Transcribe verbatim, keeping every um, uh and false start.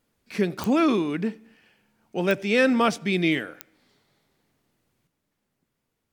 conclude, well, that the end must be near.